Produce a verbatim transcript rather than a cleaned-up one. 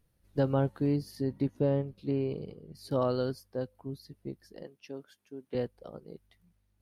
The Marquis defiantly swallows the crucifix and chokes to death on it.